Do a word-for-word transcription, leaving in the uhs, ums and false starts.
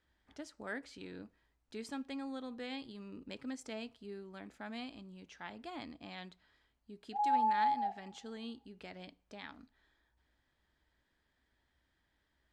This works. You do something a little bit, you make a mistake, you learn from it, and you try again. And you keep doing that, and eventually you get it down.